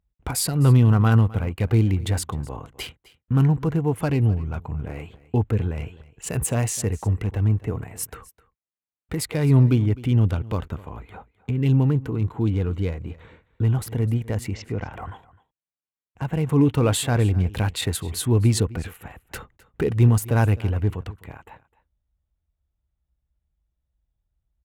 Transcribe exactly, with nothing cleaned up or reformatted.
passandomi una mano tra i capelli già sconvolti. Ma non potevo fare nulla con lei, o per lei, senza essere completamente onesto. Pescai un bigliettino dal portafoglio e nel momento in cui glielo diedi, le nostre dita si sfiorarono. Avrei voluto lasciare le mie tracce sul suo viso perfetto, per dimostrare che l'avevo toccata.